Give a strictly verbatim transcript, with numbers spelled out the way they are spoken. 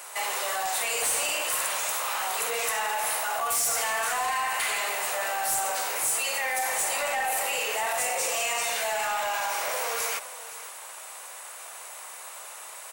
and uh, Tracy. Uh, you will have uh, also Nara and uh, Peter. You will have three, David and uh,